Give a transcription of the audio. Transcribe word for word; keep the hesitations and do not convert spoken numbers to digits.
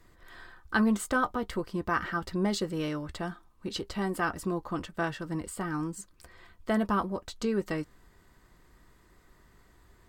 I'm going to start by talking about how to measure the aorta, which it turns out is more controversial than it sounds, then about what to do with those.